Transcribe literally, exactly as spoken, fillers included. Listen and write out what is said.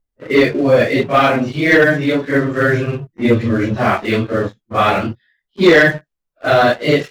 it it bottomed here, the yield curve inversion, the yield conversion top, the yield curve bottom. Here, uh, it